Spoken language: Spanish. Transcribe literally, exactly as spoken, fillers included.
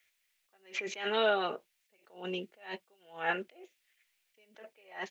Cuando dices: "Ya no se comunica como antes", siento que has